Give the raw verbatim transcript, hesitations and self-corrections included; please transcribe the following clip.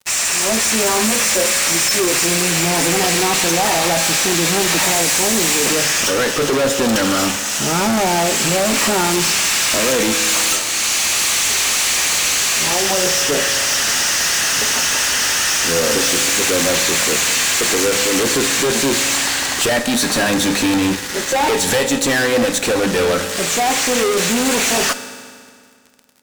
Well, see, I'll mix it and see what we need more. We're gonna have an awful lot. I'll have to send it home to California with you. All right, put the rest in there, Mom. All right, here it comes. All righty. I'll waste it. Yeah, this is put that nice to put the rest in. This is this is Jackie's Italian zucchini. It's, it's vegetarian. It's killer diller. It's actually a beautiful.